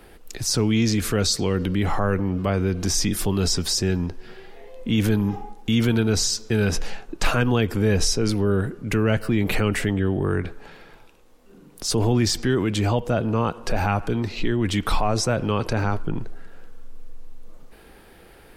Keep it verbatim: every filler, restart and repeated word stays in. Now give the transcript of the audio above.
It's so easy for us, Lord, to be hardened by the deceitfulness of sin, even even in a, in a time like this, as we're directly encountering your word. So, Holy Spirit, would you help that not to happen here? Would you cause that not to happen?